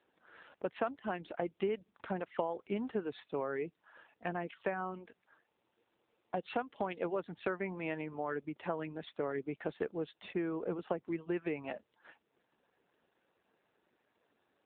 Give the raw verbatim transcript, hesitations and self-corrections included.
But sometimes I did kind of fall into the story, and I found at some point it wasn't serving me anymore to be telling the story because it was too, it was like reliving it.